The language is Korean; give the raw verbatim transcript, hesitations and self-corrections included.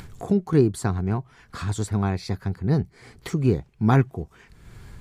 콩쿠르에 입상하며 가수 생활을 시작한 그는 특유의 맑고